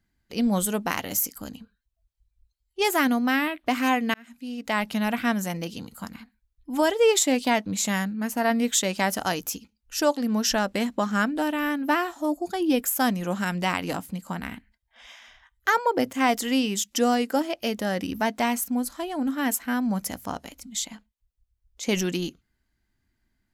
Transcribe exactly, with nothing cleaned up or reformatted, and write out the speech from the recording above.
این موضوع رو بررسی کنیم. یه زن و مرد به هر نحوی در کنار هم زندگی میکنن. وارد یک شرکت میشن، مثلا یک شرکت آیتی. شغلی مشابه با هم دارن و حقوق یکسانی رو هم دریافت میکنن. اما به تدریج جایگاه اداری و دستمزدهای اونها از هم متفاوت میشه. چجوری؟